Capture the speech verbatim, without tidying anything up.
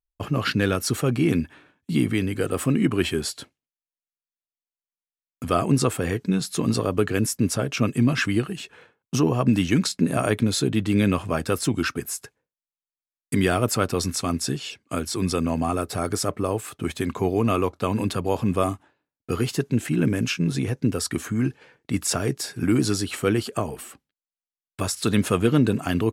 auch noch schneller zu vergehen, je weniger davon übrig ist. War unser Verhältnis zu unserer begrenzten Zeit schon immer schwierig, so haben die jüngsten Ereignisse die Dinge noch weiter zugespitzt. Im Jahre zweitausendzwanzig, als unser normaler Tagesablauf durch den Corona-Lockdown unterbrochen war, berichteten viele Menschen, sie hätten das Gefühl, die Zeit löse sich völlig auf. Was zu dem verwirrenden Eindruck